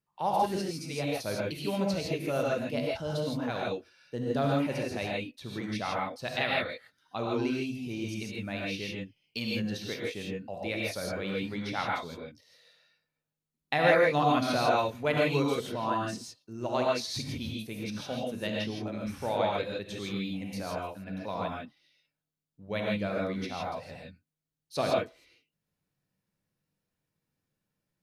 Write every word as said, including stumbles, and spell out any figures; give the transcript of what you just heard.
After listening to the episode, if you want to take it further and get personal help, then don't hesitate to reach out to Eric. I will leave his information in the description of the episode where you reach out to him. Eric, like myself, when he works with clients, likes to keep things confidential and private between himself and the client when you go and reach out to him. So,